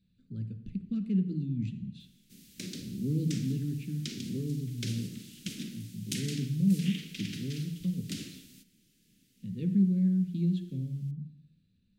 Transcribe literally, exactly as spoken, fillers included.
like a pickpocket of illusions. The world of literature, the world of morals. And the world of morals, the world of politics. And everywhere he has gone,